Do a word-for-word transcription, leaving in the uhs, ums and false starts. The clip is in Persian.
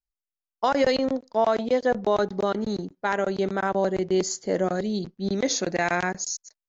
آیا این قایق بادبانی برای موارد اضطراری بیمه شده است؟